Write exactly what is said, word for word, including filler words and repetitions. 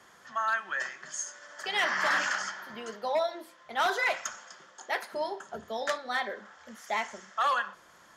My ways. It's gonna have something to do with golems, and I was right. That's cool. A golem ladder. You can stack them. Oh, and